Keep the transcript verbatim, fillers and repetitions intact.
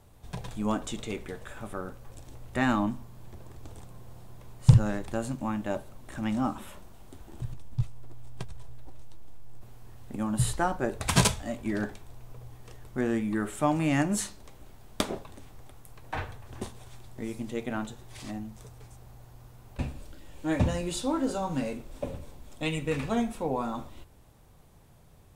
you want to tape your cover down so that it doesn't wind up coming off. You want to stop it at your where your foamy ends, or you can take it onto and. Alright, now your sword is all made, and you've been playing for a while.